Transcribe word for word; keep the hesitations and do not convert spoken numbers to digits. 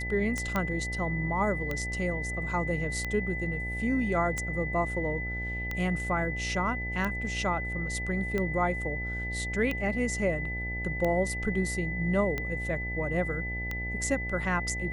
experienced hunters tell marvelous tales of how they have stood within a few yards of a buffalo and fired shot after shot from a Springfield rifle straight at his head, the balls producing no effect whatever, except perhaps a